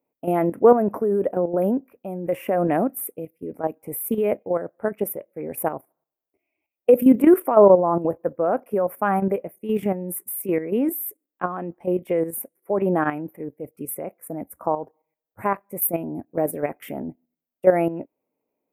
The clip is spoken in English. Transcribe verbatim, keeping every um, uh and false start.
And we'll include a link in the show notes if you'd like to see it or purchase it for yourself. If you do follow along with the book, you'll find the Ephesians series on pages forty-nine through fifty-six, and it's called Practicing Resurrection. During